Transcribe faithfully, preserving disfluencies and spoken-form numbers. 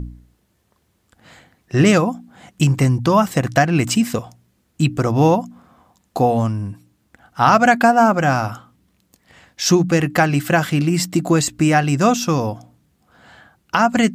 Leo intentó acertar el hechizo y probó con abracadabra, supercalifragilísticoespialidoso. Abre